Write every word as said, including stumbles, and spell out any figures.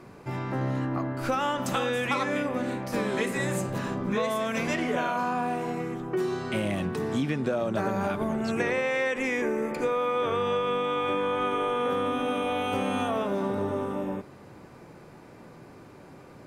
I'll comfort you into this is morning light. And even though nothing happened on the screen, let you go.